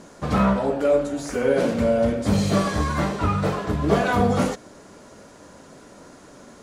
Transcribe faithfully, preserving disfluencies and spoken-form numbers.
on down to San Antonio. When I was